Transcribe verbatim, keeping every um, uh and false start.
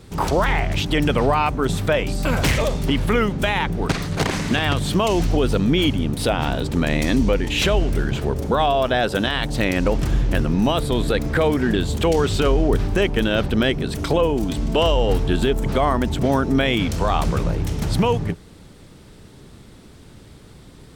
crashed into the robber's face. He flew backwards. Now, Smoke was a medium-sized man, but his shoulders were broad as an axe handle, and the muscles that coated his torso were thick enough to make his clothes bulge as if the garments weren't made properly. Smoke